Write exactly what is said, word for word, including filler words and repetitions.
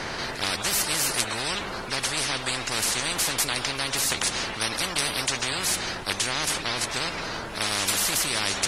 Uh, this is a goal that we have been pursuing since nineteen ninety-six, when India introduced a draft of the um, C C I